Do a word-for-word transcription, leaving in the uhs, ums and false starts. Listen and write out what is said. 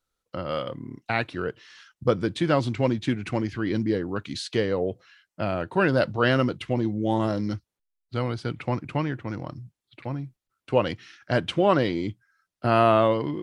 um, accurate, but the two thousand twenty-two to twenty-three N B A rookie scale, uh, according to that, Branham at twenty-one. Is that what I said? twenty, twenty or twenty-one? twenty? twenty. At twenty, uh,